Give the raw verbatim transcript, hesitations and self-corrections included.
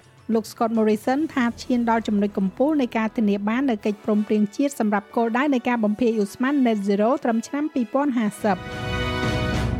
លោក Scott Morrison ថាឈានដល់ចំណុចកំពូលនៃការធានាបាននូវកិច្ចព្រមព្រៀងជាតិសម្រាប់គោលដៅនៃការបំភាយឧស្ម័ន Net Zero ត្រឹមឆ្នាំពីរពាន់ហាសិប